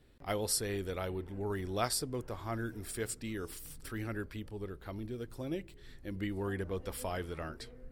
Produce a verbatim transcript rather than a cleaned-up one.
I will say that I would worry less about the one hundred fifty or three hundred people that are coming to the clinic and be worried about the five that aren't.